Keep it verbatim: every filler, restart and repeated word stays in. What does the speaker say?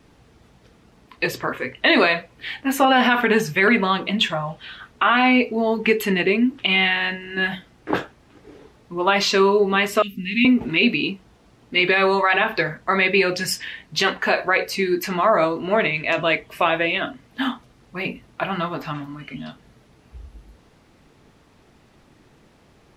It's perfect. Anyway, that's all I have for this very long intro. I will get to knitting, and will I show myself knitting? Maybe. Maybe I will right after. Or maybe I'll just jump cut right to tomorrow morning at like five A M Wait, I don't know what time I'm waking up.